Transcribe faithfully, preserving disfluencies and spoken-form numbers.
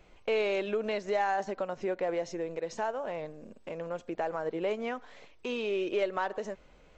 El lunes ya se conoció que había sido ingresado en, en un hospital madrileño y, y el martes